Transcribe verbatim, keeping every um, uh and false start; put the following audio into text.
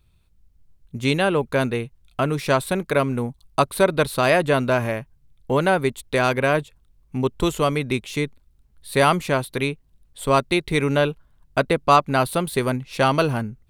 ਜਿਨ੍ਹਾਂ ਲੋਕਾਂ ਦੇ ਅਨੁਸ਼ਾਸਨ ਕ੍ਰਮ ਨੂੰ ਅਕਸਰ ਦਰਸਾਇਆ ਜਾਂਦਾ ਹੈ, ਉਨ੍ਹਾਂ ਵਿੱਚ ਤਿਆਗਰਾਜ, ਮੁਥੁਸਵਾਮੀ ਦੀਕਸ਼ਿਤ, ਸਿਆਮ ਸ਼ਾਸਤਰੀ, ਸਵਾਤੀ ਥਿਰੂਨਲ ਅਤੇ ਪਾਪਨਾਸਮ ਸਿਵਨ ਸ਼ਾਮਲ ਹਨ।